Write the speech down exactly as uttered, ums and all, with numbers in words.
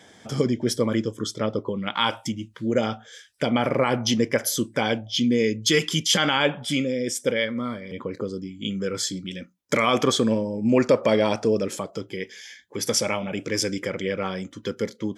di questo marito frustrato con atti di pura tamarraggine, cazzuttaggine, Jackie Chanaggine estrema e qualcosa di inverosimile. Tra l'altro sono molto appagato dal fatto che questa sarà una ripresa di carriera in tutto e per tutto.